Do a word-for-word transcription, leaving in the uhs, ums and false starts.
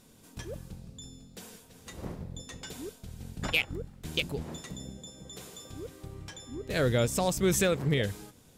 Yeah. Yeah, cool. There we go. It's all smooth sailing from here.